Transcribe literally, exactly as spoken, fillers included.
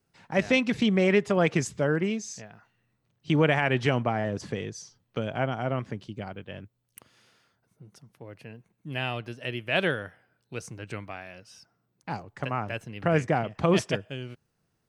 I yeah. think if he made it to like his thirties, yeah, he would have had a Joan Baez phase. But I don't. I don't think he got it in. It's unfortunate. Now, does Eddie Vedder listen to Joan Baez? Oh, come that, on! That's an even. Probably got yeah. a poster.